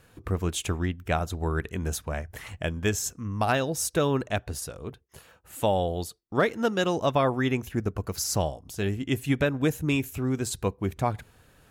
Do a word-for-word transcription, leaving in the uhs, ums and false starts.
Privileged to read God's word in this way. And this milestone episode falls right in the middle of our reading through the book of Psalms. And if you've been with me through this book, we've talked